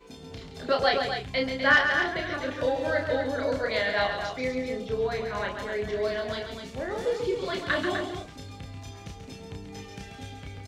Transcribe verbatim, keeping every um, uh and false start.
But like, like and, and that, that thing happens over and over and over again about experiencing joy and how I carry joy, and I'm like, like where are all these people? Like, I don't